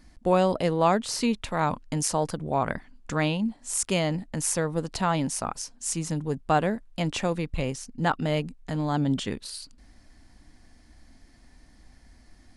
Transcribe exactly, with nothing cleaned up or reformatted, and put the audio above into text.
Boil a large sea trout in salted water. Drain, skin, and serve with Italian sauce, seasoned with butter, anchovy paste, nutmeg, and lemon juice.